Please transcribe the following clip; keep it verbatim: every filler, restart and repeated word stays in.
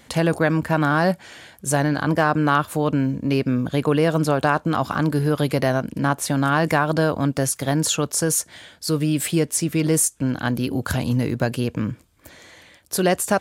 Telegram-Kanal. Seinen Angaben nach wurden neben regulären Soldaten auch Angehörige der Nationalgarde und des Grenzschutzes sowie vier Zivilisten an die Ukraine übergeben. Zuletzt hat